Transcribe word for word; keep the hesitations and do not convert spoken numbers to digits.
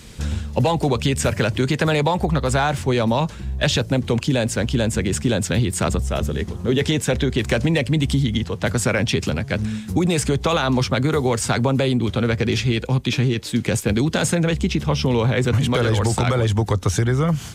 A bankokba kétszer kellett tőkét emelni, a bankoknak az árfolyama esett nem tudom kilencvenkilenc egész kilencvenhét százalékot. Mert ugye kétszer tőkét kellett, mindenki mindig kihígították a szerencsétleneket. Úgy néz ki, hogy talán most már Görögországban beindult a növekedés, hét, ott is a hét szűk esztendő után, szerintem egy kicsit hasonló a helyzet, mint Magyarországon. Bele is bukott a Syriza.